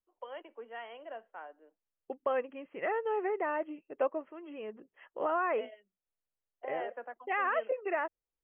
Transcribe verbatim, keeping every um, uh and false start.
O Pânico já é engraçado. O Pânico em si... Ah, não, é verdade. Eu tô confundindo. Uai. É, é, é você tá confundindo. Você acha engraçado?